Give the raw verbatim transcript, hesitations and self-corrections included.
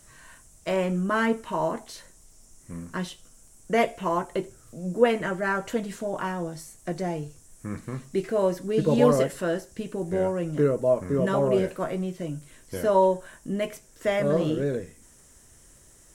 and my pot, mm. I sh- that pot, it went around twenty-four hours a day. Mm-hmm. Because we people use it it first, people yeah. borrowing people it. Bor- people Nobody have got anything. Yeah. So next family, oh, really?